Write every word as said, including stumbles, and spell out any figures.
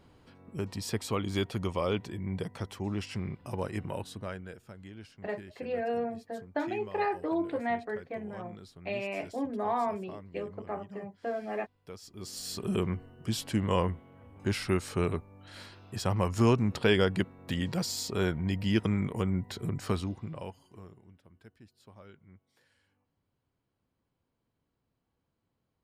die sexualisierte Gewalt in der katholischen, aber eben auch sogar in der evangelischen Para Kirche crianças, também para adulto, né? Porque não? É, o nome, eu que eu estava pensando, era... Dass es ähm, Bistümer, Bischöfe, ich sag mal Würdenträger gibt, die das äh, negieren und, und versuchen auch äh, unterm Teppich zu halten.